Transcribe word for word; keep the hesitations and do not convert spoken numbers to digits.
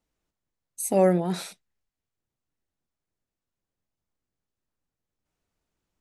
Sorma.